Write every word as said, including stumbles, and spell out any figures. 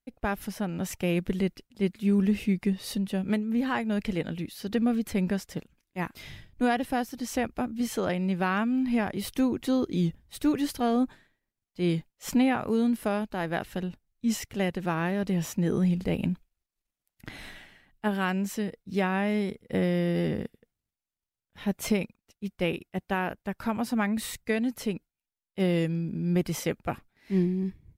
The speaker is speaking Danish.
Ikke bare for sådan at skabe lidt, lidt julehygge, synes jeg. Men vi har ikke noget kalenderlys, så det må vi tænke os til. Ja. Nu er det første december. Vi sidder inde i varmen her i studiet i Studiestræde. Det sner udenfor. Der er i hvert fald isglatte veje, og det har sneet hele dagen. Arance, jeg øh, har tænkt i dag, at der, der kommer så mange skønne ting øh, med december. Mm.